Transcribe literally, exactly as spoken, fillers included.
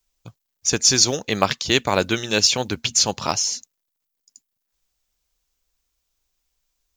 Cette saison est marquée par la domination de Pete Sampras.